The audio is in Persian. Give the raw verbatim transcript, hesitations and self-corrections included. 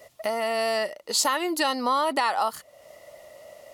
شمیم جان، ما در آخر